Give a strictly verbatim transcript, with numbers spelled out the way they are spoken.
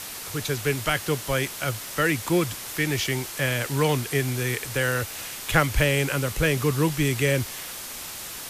which has been backed up by a very good finishing uh, run in the, their campaign, and they're playing good rugby again.